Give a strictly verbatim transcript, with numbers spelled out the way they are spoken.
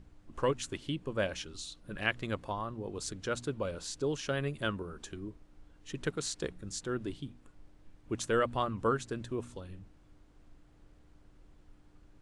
approached the heap of ashes, and acting upon what was suggested by a still-shining ember or two, she took a stick and stirred the heap, which thereupon burst into a flame.